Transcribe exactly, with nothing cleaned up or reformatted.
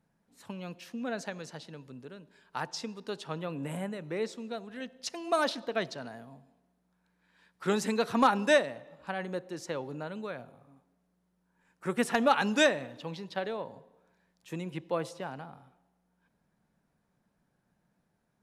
성령 충만한 삶을 사시는 분들은 아침부터 저녁 내내 매 순간 우리를 책망하실 때가 있잖아요. 그런 생각하면 안 돼. 하나님의 뜻에 어긋나는 거야. 그렇게 살면 안 돼. 정신 차려. 주님 기뻐하시지 않아.